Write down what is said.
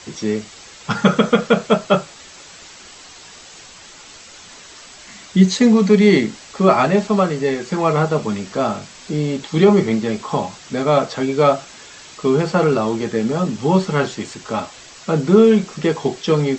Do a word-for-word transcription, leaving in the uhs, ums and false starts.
그치? 이 친구들이 그 안에서만 이제 생활을 하다 보니까 이 두려움이 굉장히 커. 내가 자기가 그 회사를 나오게 되면 무엇을 할 수 있을까? 아, 늘 그게 걱정이고